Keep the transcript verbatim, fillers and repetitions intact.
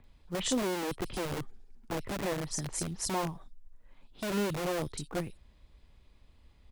Richelieu made the king, by comparison, seem small. He made royalty great.